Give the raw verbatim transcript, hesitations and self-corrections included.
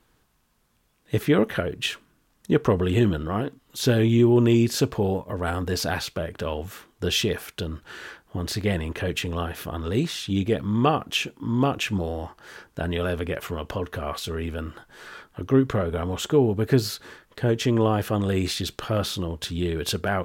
If you're a coach, you're probably human, right? So you will need support around this aspect of the shift. And once again, in Coaching Life Unleashed, you get much, much more than you'll ever get from a podcast or even a group program or school, because Coaching Life Unleashed is personal to you. It's about